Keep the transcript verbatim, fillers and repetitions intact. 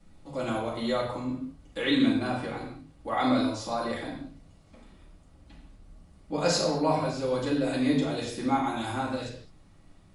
رزقنا وإياكم علما نافعا وعملا صالحا، وأسأل الله عز وجل أن يجعل اجتماعنا هذا